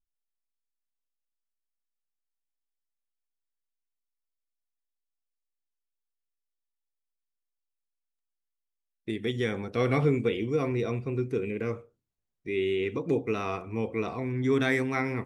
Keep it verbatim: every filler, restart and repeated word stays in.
Thì bây giờ mà tôi nói hương vị với ông thì ông không tưởng tượng được đâu. Thì bắt buộc là một là ông vô đây ông ăn,